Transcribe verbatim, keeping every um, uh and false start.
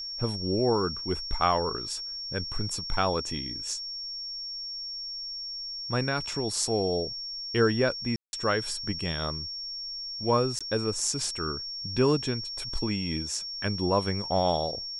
have warred with powers and principalities. My natural soul, ere yet these strifes began, was as a sister diligent to please and loving all,